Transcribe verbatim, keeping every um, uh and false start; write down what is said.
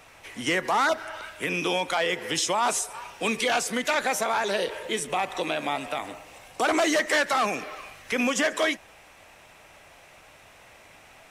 ये बात हिंदुओं का एक विश्वास, उनकी अस्मिता का सवाल है, इस बात को मैं मानता हूं। पर मैं ये कहता हूं कि मुझे कोई